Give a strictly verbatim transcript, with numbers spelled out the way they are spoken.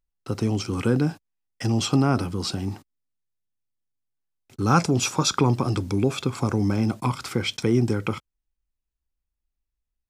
dat Hij ons wil redden en ons genadig wil zijn. Laten we ons vastklampen aan de belofte van Romeinen acht vers tweeëndertig.